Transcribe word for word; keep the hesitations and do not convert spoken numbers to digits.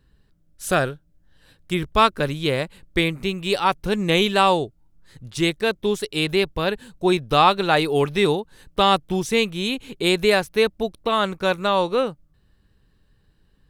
Sir, कृपा करियै painting गी हत्थ नेईं लाओ। जेकर तुस एह्दे पर कोई दाग लाई ओड़दे ओ, तां तुसें गी एह्दे आस्तै भुगतान करना होग।